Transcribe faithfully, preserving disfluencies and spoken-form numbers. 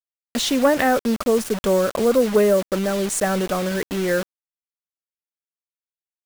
As she went out and closed the door, a little wail from Nellie sounded on her ear.